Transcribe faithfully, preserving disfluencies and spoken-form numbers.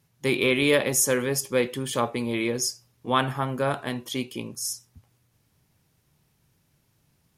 The area is serviced by two shopping areas, Onehunga and Three Kings.